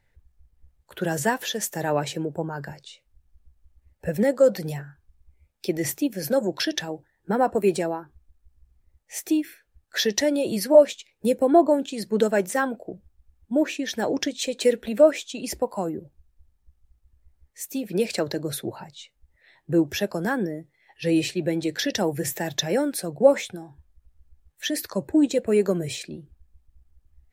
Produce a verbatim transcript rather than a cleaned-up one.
która zawsze starała się mu pomagać. Pewnego dnia, kiedy Steve znowu krzyczał, mama powiedziała: Steve, krzyczenie i złość nie pomogą ci zbudować zamku. Musisz nauczyć się cierpliwości i spokoju. Steve nie chciał tego słuchać. Był przekonany, że jeśli będzie krzyczał wystarczająco głośno, wszystko pójdzie po jego myśli.